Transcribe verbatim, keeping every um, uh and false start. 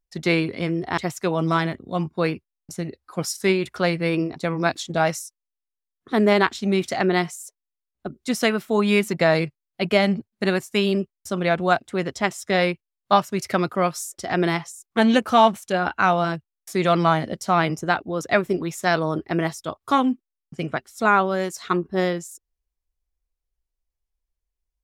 to do in Tesco online at one point, so across food, clothing, general merchandise, and then actually moved to M and S just over four years ago. Again, bit of a theme. Somebody I'd worked with at Tesco asked me to come across to M and S and look after our food online at the time. So that was everything we sell on M and S dot com, things like flowers, hampers,